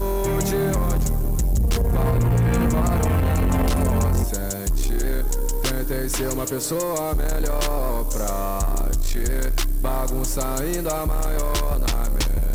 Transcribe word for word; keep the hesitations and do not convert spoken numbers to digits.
de ódio, barulho inocente. Tentei ser uma pessoa melhor pra ti, bagunça ainda maior na